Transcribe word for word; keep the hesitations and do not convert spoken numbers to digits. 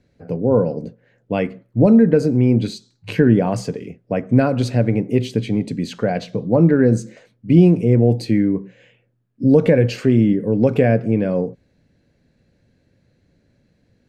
the world, like wonder doesn't mean just curiosity, like not just having an itch that you need to be scratched, but wonder is being able to look at a tree or look at, you know,